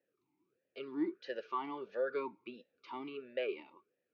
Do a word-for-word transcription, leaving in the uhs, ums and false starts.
En route to the final Virgo beat Tony Mayo.